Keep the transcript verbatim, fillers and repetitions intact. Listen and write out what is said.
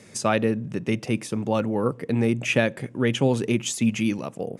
decided that they'd take some blood work and they'd check Rachel's H C G level.